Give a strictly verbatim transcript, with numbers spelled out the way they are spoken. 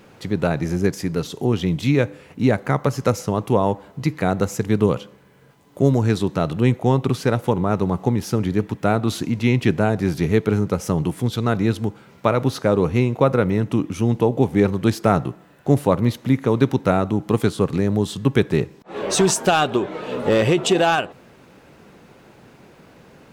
atividades exercidas hoje em dia e a capacitação atual de cada servidor. Como resultado do encontro, será formada uma comissão de deputados e de entidades de representação do funcionalismo para buscar o reenquadramento junto ao governo do Estado, conforme explica o deputado professor Lemos, do P T. Se o Estado é, retirar